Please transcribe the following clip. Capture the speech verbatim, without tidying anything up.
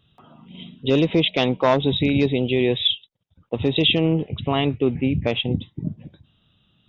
Jellyfish can cause serious injuries, the physician explained to the patient.